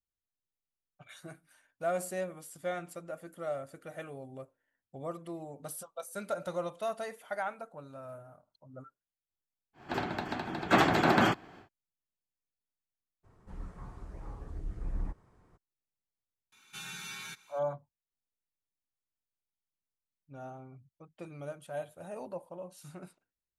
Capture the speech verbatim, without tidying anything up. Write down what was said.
لا بس هي بس فعلا تصدق فكرة فكرة حلوة والله. وبرضو بس بس انت انت جربتها طيب في حاجة عندك ولا ولا لا؟ اه. لا كنت الملاك مش عارف هي اوضه وخلاص.